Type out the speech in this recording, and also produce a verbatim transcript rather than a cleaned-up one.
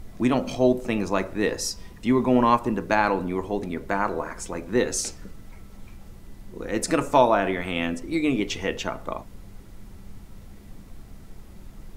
We don't hold things like this. If you were going off into battle and you were holding your battle axe like this, it's gonna fall out of your hands. You're gonna get your head chopped off.